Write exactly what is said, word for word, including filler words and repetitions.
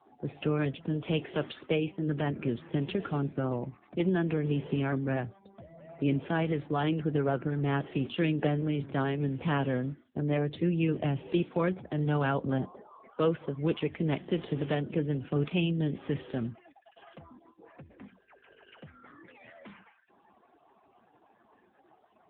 The storage bin takes up space in the Bentgoose center console, hidden underneath the armrest. The inside is lined with a rubber mat featuring Bentley's diamond pattern, and there are two U S B ports and no outlet, both of which are connected to the Bentgoose infotainment system.